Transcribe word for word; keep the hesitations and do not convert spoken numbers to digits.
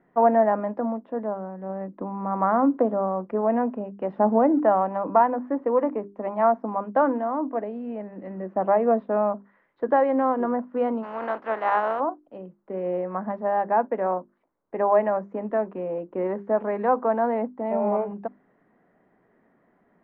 Bueno, lamento mucho lo, lo de tu mamá, pero qué bueno que, que hayas vuelto. No, va, no sé, seguro que extrañabas un montón, ¿no? Por ahí el, el desarraigo, yo, yo todavía no, no me fui a ningún otro lado, este, más allá de acá, pero, pero bueno, siento que, que debe ser re loco, ¿no? Debes tener un Mm, montón.